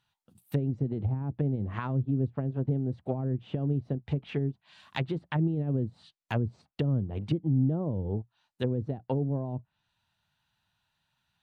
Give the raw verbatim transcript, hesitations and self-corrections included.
things that had happened and how he was friends with him, the squatter, show me some pictures. I just, I mean, I was, I was stunned. I didn't know there was that overall